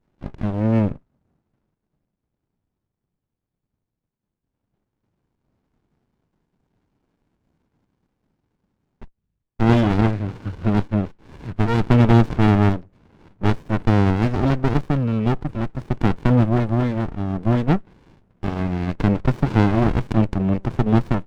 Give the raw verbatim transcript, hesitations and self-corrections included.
إمم. أيوه، أيوه. هو كل ده بس بس فعايز أقول لك بقى أصلًا إن الموقف اللي أنت كنت بتتكلم فيه جوي آآ جوي ده آآ كان قصة حقيقية أصلًا، كان منتخب مصر